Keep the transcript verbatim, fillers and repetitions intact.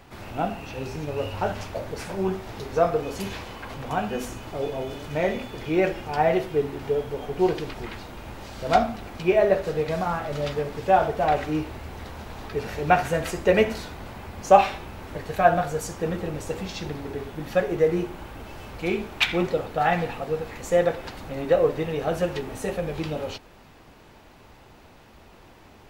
تمام؟ مش عايزين نغلط حد، بس نقول اكزامبل بسيط، مهندس او او مالك غير عارف بخطوره الكود. تمام؟ جه قال لك طب يا جماعه ان الارتفاع بتاع الايه؟ المخزن ستة متر، صح؟ ارتفاع المخزن ستة متر ما استفيدش بالفرق ده ليه؟ اوكي؟ وانت رحت عامل حضرتك حسابك ان ده اوردينري هازارد، المسافه ما بين الرشاشات